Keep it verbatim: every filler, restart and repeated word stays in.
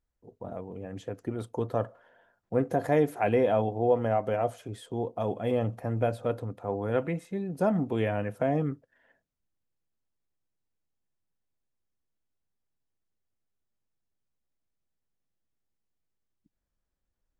أو يعني مش هتجيب سكوتر وانت خايف عليه، او هو ما بيعرفش يسوق، او ايا كان بقى سواقته متهورة، بيشيل ذنبه يعني، فاهم؟